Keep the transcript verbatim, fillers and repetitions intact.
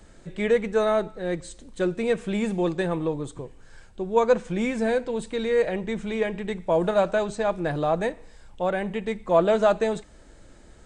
कीड़े की तरह चलती हैं, फ्लीज बोलते हैं हम लोग उसको। तो वो अगर फ्लीज हैं तो उसके लिए एंटी फ्ली एंटी टिक पाउडर आता है, उससे आप नहला दें, और एंटी टिक कॉलर्स आते हैं।